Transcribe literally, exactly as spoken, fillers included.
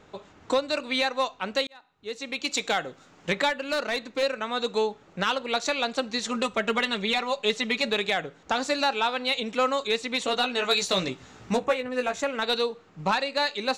కొందరు వీఆర్ఓ అంతయ్య ఏసీబీకి చిక్కాడు. రికార్డుల్లో రైతు పేరు నమోదుకు నాలుగు లక్షల లంచం తీసుకుంటూ పట్టుబడిన వీఆర్ఓ ఏసీబీకి దొరికాడు. తహసీల్దార్ లావణ్య ఇంట్లోనూ ఏసీబీ సోదాలు నిర్వహిస్తోంది. ముప్పై ఎనిమిది లక్షల నగదు, భారీగా ఇళ్ల